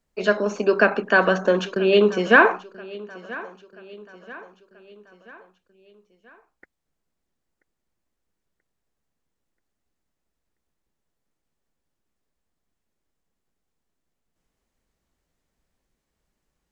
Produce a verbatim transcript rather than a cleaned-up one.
Você já conseguiu captar bastante clientes já?